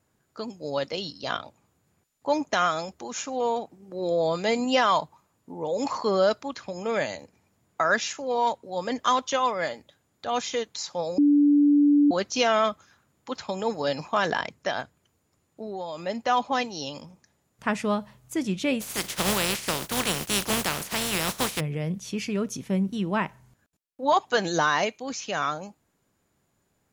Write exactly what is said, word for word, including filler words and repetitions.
跟我的一样，工党不说我们要融合不同的人，而说我们澳洲人都是从国家不同的文化来的，我们都欢迎。他说自己这一次成为首都领地工党参议员候选人其实有几分意外。我本来不想